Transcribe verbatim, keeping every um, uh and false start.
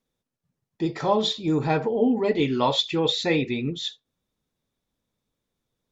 Because you have already lost your savings.